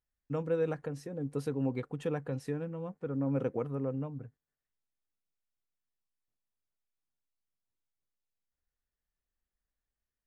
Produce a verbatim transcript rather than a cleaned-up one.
nombres de las canciones, entonces como que escucho las canciones nomás, pero no me recuerdo los nombres.